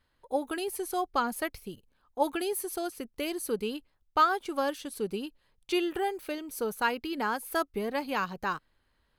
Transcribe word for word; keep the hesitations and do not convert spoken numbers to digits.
ઓગણીસસો પાંસઠથી ઓગણીસસો સિત્તેર સુધી પાંચ વર્ષ સુધી ચિલ્ડ્રન ફિલ્મ સોસાયટીના સભ્ય રહ્યા હતા.